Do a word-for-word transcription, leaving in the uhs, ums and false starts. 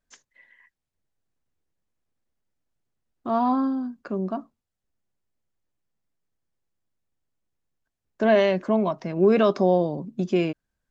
아, 그런가? 그래, 그런 것 같아. 오히려 더 이게